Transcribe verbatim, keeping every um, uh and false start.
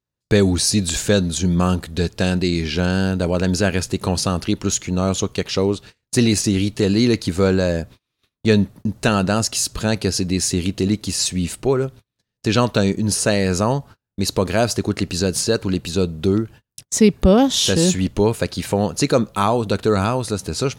paie aussi du fait du manque de temps des gens, d'avoir de la misère à rester concentré plus qu'une heure sur quelque chose. Tu sais, les séries télé là, qui veulent... Euh, il y a une, une tendance qui se prend que c'est des séries télé qui se suivent pas, là. Tu sais, genre, t'as une saison, mais c'est pas grave si t'écoutes l'épisode sept ou l'épisode deux. C'est poche. Ça se suit pas. Fait qu'ils font... Tu sais, comme House, docteur House, là, c'était ça, je